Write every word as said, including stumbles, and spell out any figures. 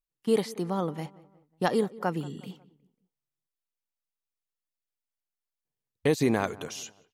Kirsti Valve ja Ilkka Villi. Esinäytös.